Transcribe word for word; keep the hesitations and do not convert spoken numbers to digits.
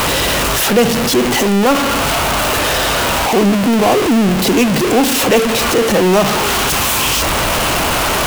Flekket henne. Hunden var utrygg og flektet henne.